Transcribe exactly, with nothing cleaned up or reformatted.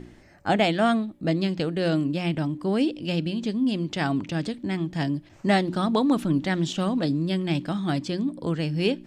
Ở Đài Loan, bệnh nhân tiểu đường giai đoạn cuối gây biến chứng nghiêm trọng cho chức năng thận, nên có bốn mươi phần trăm số bệnh nhân này có hội chứng ure huyết.